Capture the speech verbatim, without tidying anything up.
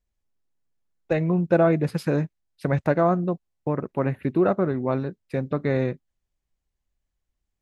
Tengo un terabyte de S S D. Se me está acabando por, por escritura, pero igual siento que